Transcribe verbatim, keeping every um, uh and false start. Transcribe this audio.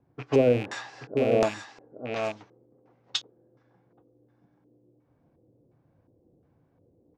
play, play um, um,